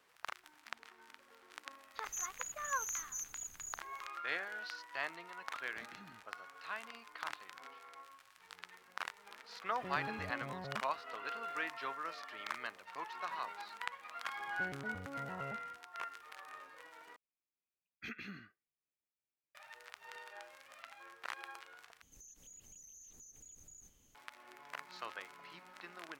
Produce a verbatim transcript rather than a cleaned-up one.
Just like a doll's house. There, standing in a clearing, was a tiny cottage. Snow White and the animals crossed a little bridge over a stream and approached the house. So they peeped in the window.